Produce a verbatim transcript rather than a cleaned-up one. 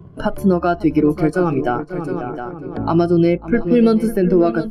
파트너가 되기로 결정합니다. 아마존의 풀필먼트 센터와 같은